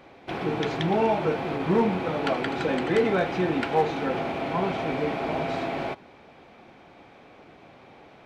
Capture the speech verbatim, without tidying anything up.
With the small, but room, uh, well, we'll say radioactivity pulses are monstrous big pulse.